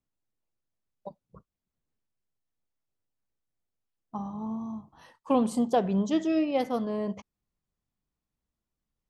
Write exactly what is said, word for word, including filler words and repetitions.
아, 그럼 진짜 민주주의에서는